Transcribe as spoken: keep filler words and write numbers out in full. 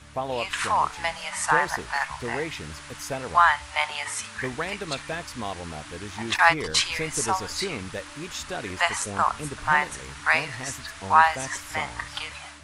follow-up strategy, dosage, durations, et cetera. The random effects model method is used here since it is assumed that each study is performed independently and has its own effect size.